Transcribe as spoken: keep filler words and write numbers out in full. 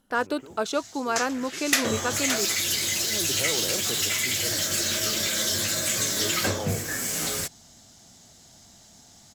तातूंत अशोक कुमारान मुखेल भुमिका केल्ली.